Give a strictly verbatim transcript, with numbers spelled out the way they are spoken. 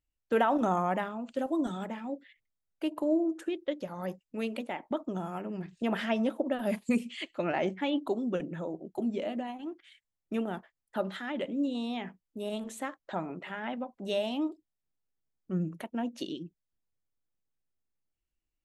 Tôi đâu ngờ đâu, tôi đâu có ngờ đâu. Cái cú tweet đó trời, nguyên cái chạc bất ngờ luôn mà. Nhưng mà hay nhất khúc đó rồi. Còn lại thấy cũng bình thường, cũng dễ đoán. Nhưng mà thần thái đỉnh nha, nhan sắc, thần thái, vóc dáng, ừ, cách nói chuyện.